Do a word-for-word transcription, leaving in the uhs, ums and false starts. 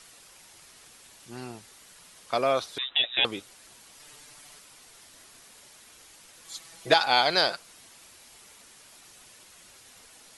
امم خلاص أبي. لا انا